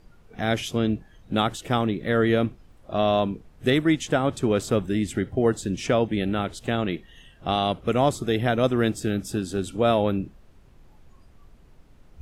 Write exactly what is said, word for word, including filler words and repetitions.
Ashland, Knox County area. Um, they reached out to us of these reports in Shelby and Knox County, uh, but also they had other incidences as well. And